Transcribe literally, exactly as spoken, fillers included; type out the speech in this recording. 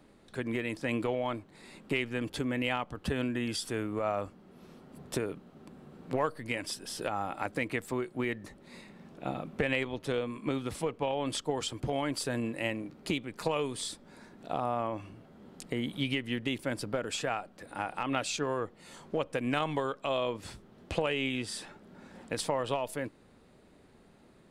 Couldn't get anything going, gave them too many opportunities to uh, to work against us. Uh, I think if we, we had uh, been able to move the football and score some points and, and keep it close, uh, you give your defense a better shot. I, I'm not sure what the number of plays as far as offense